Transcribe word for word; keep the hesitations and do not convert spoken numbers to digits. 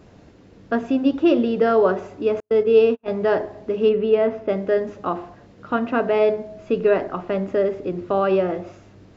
a syndicate leader was yesterday handed the heaviest sentence of contraband cigarette offences in four years